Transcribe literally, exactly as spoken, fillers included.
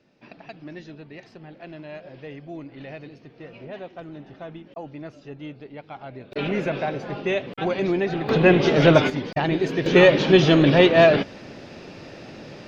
حد ما نجم زاد يحسم هل اننا ذاهبون الى هذا الاستفتاء بهذا القانون الانتخابي او بنص جديد يقع عادل. الميزه نتاع الاستفتاء هو انه ينجم يتقدم في اجل قصير، يعني الاستفتاء تنجم الهيئه